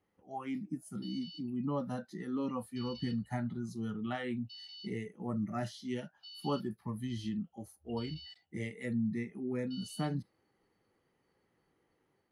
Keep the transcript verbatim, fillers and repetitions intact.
or in it's, we know that a lot of European countries were relying uh, on Russia for the provision of oil, uh, and uh, when sanctions